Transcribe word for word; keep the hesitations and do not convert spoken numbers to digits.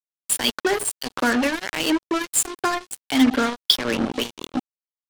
cyclist, a gardener I employ sometimes, and a girl carrying a baby.